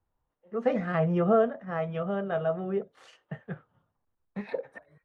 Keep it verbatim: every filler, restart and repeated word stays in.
Tôi thấy hài nhiều hơn á, hài nhiều hơn là là vui á.